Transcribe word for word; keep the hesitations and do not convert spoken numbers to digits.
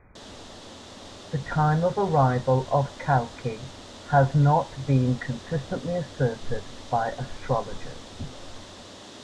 The time of arrival of Kalki has not been consistently asserted by astrologers.